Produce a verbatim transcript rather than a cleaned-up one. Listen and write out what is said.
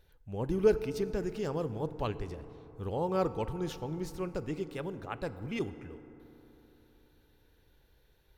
Modular কিচেনটা দেখে আমার মত পাল্টে যায়। রং আর গঠনের সংমিশ্রণটা দেখে কেমন গাটা গুলিয়ে উঠল।